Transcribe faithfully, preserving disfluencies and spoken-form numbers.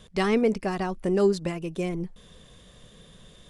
Diamond got out the nosebag again.